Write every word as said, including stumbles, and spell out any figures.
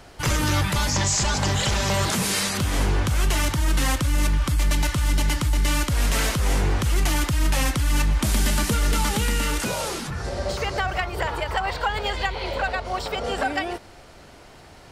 Świetna organizacja, całe szkolenie z Jumping Froga było świetnie zorganizowane.